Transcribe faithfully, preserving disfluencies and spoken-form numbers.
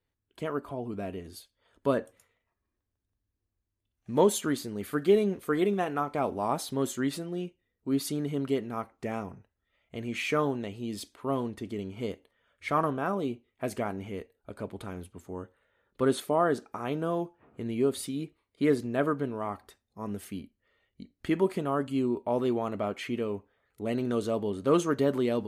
Can't recall who that is. But most recently, forgetting forgetting that knockout loss, most recently, we've seen him get knocked down. And he's shown that he's prone to getting hit. Sean O'Malley has gotten hit a couple times before. But as far as I know, in the U F C, he has never been rocked on the feet. People can argue all they want about Chito landing those elbows. Those were deadly elbows.